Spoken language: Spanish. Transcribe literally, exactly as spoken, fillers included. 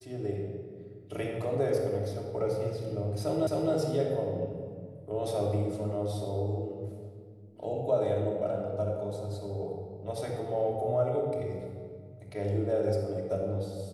de rincón de desconexión, por así decirlo. Aunque sea una, sea una silla con unos audífonos o un, o un cuaderno para anotar cosas o no sé, como, como algo que, que ayude a desconectarnos